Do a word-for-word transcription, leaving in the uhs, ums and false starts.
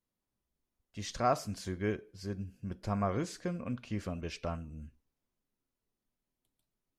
Die Straßenzüge sind mit Tamarisken und Kiefern bestanden.